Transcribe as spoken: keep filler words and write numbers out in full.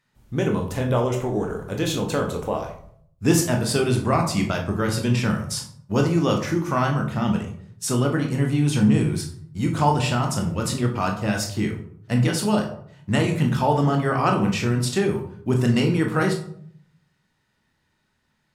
Minimum ten dollars per order. Additional terms apply. This episode is brought to you by Progressive Insurance. Whether you love true crime or comedy, celebrity interviews or news, you call the shots on what's in your podcast queue. And guess what? Now you can call them on your auto insurance too, with the Name Your Price...